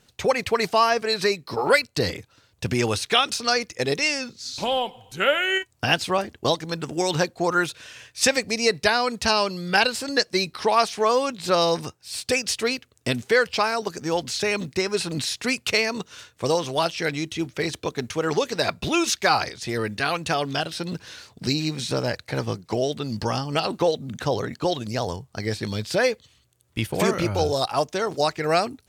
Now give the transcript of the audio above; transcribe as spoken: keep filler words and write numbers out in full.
twenty twenty-five. It is a great day to be a Wisconsinite, and it is Hump Day. That's right. Welcome into the world headquarters, Civic Media, downtown Madison at the crossroads of State Street and Fairchild. Look at the old Sam Davison street cam. For those watching on YouTube, Facebook, and Twitter, look at that. Blue skies here in downtown Madison. Leaves uh, that kind of a golden brown, not golden color, golden yellow, I guess you might say. Before, a few people uh, uh, out there walking around.